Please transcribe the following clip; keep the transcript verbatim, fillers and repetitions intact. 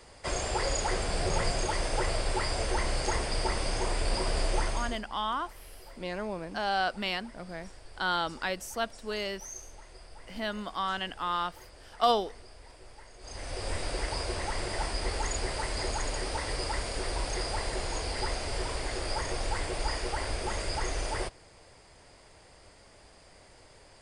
On and off. Man or woman? Uh, man. Okay. Um, I'd slept with him on and off. Oh.